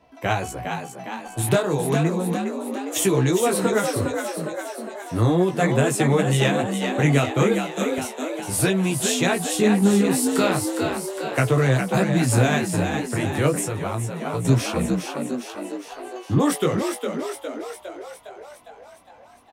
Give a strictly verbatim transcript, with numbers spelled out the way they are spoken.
Каза, здорово ли вы? Все ли у вас хорошо? Ну, тогда сегодня я приготовил замечательную сказку, которая обязательно придется вам по душе. Ну что ж,